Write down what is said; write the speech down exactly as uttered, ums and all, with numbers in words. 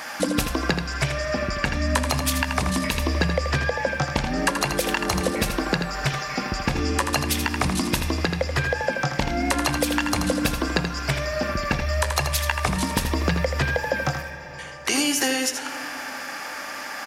These days